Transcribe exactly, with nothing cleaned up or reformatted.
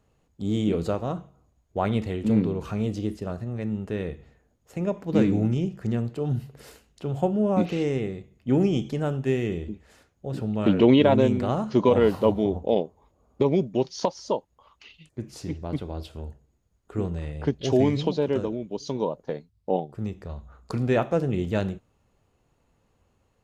이 여자가 왕이 될 정도로 음, 강해지겠지라는 생각했는데 생각보다 음, 용이 그냥 좀, 좀 허무하게 용이 있긴 한데 어 그 정말 용이라는 용인가? 그거를 너무, 어 어, 너무 못 썼어. 그치 맞아 맞아 그러네 그 어 되게 좋은 소재를 생각보다 너무 못 쓴 것 같아. 어, 그니까 그런데 아까 전에 얘기하니